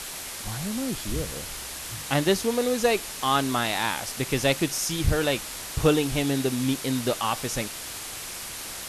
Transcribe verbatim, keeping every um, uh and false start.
why am I here? And this woman was like on my ass because I could see her like pulling him in the me in the office, like,